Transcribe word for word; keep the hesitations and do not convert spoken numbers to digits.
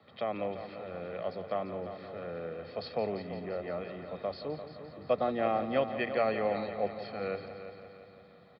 piaszczanów, azotanów, fosforu i, i potasu. Badania nie odbiegają od